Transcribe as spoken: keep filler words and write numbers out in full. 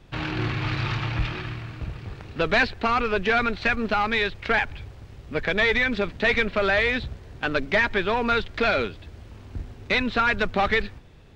The best part of the German seventh Army is trapped. The Canadians have taken Falaise and the gap is almost closed. Inside the pocket,